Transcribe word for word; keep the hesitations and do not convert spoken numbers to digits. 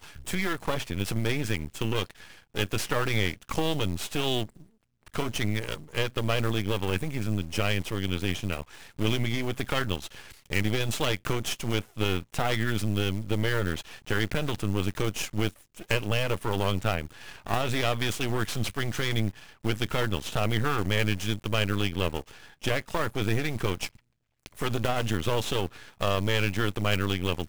To your question, it's amazing to look at the starting eight. Coleman still coaching at the minor league level. I think he's in the Giants organization now. Willie McGee with the Cardinals. Andy Van Slyke coached with the Tigers and the the Mariners. Terry Pendleton was a coach with Atlanta for a long time. Ozzie obviously works in spring training with the Cardinals. Tommy Herr managed at the minor league level. Jack Clark was a hitting coach for the Dodgers, also uh, manager at the minor league level.